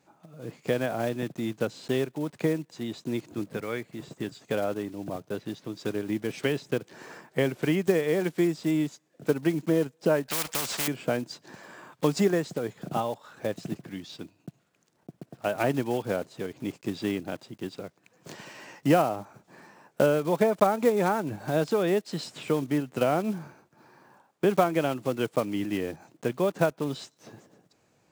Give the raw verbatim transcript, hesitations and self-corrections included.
Ich kenne eine, die das sehr gut kennt. Sie ist nicht unter euch, ist jetzt gerade in Umag. Das ist unsere liebe Schwester Elfriede. Elfi, sie ist, verbringt mehr Zeit dort als hier, scheint. Und sie lässt euch auch herzlich grüßen. Eine Woche hat sie euch nicht gesehen, hat sie gesagt. Ja, äh, woher fange ich an? Also jetzt ist schon ein Bild dran. Wir fangen an von der Familie. Der Gott hat uns